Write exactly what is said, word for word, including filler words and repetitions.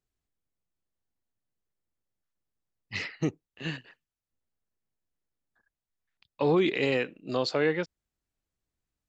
Uy, eh, no sabía que...